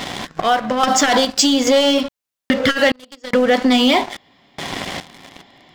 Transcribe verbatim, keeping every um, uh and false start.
और बहुत सारी चीज़ें इकट्ठा करने की ज़रूरत नहीं है।